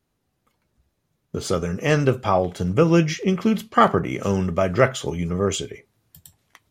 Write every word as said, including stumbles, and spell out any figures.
The southern end of Powelton Village includes property owned by Drexel University.